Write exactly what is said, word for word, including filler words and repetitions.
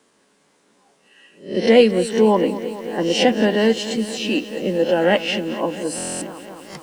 The day was dawning, and the shepherd urged his sheep in the direction of the south.